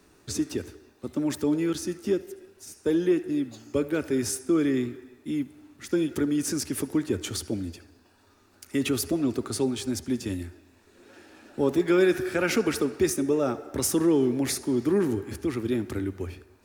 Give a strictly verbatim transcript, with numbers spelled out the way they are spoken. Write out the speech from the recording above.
Университет. Потому что университет столетней, богатой историей. И что-нибудь про медицинский факультет, что вспомните? Я что вспомнил, только солнечное сплетение. Вот, и говорит, хорошо бы, чтобы песня была про суровую мужскую дружбу и в то же время про любовь.